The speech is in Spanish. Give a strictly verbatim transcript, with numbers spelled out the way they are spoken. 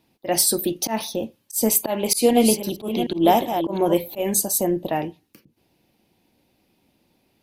Tras su fichaje, se estableció en el equipo titular como defensa central.